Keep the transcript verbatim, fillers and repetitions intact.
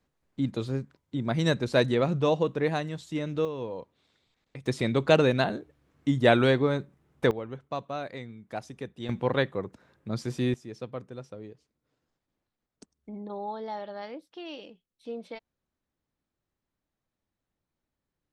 Y entonces, imagínate, o sea, llevas dos o tres años siendo, este, siendo cardenal y ya luego eh, te vuelves papa en casi que tiempo récord. No sé si, si esa parte la sabías. No, la verdad es que, sinceramente,